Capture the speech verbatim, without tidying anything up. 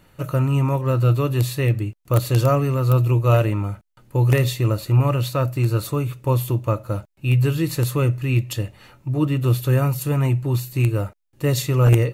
Marka nije mogla da dođe sebi, pa se žalila za drugarima. Pogrešila si, moraš stati iza svojih postupaka i drži se svoje priče, budi dostojanstvena i pusti ga. Tešila je